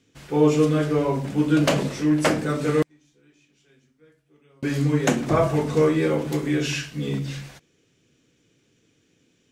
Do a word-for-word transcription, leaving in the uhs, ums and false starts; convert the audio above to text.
położonego budynku przy ulicy Kantorowskiej czterdzieści sześć B, który obejmuje dwa pokoje o powierzchni